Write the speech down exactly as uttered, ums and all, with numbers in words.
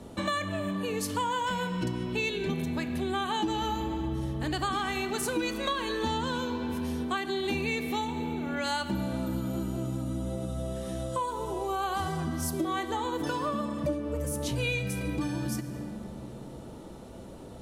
On his hand he looked quite clever, and if I was with my love, I'd live forever. Oh, where is my love gone, with his cheeks